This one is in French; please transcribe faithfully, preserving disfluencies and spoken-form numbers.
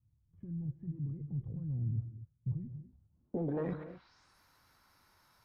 Actuellement célébré en trois langues, russe, anglais